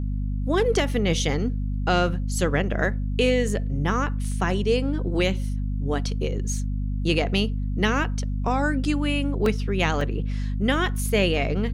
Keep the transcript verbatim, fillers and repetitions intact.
One definition of surrender is not fighting with what is. You get me? Not arguing with reality, not saying,